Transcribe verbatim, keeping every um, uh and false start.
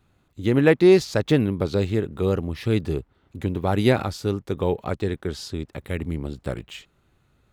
ییٚمہِ لٹہِ سچن بظٲہِر غٲر مُشٲہِدٕ گِیُنٛد واریاہ اصٕل تہٕ گوٚو اترِکس سۭتۍ اکیڈمی منٛز درج۔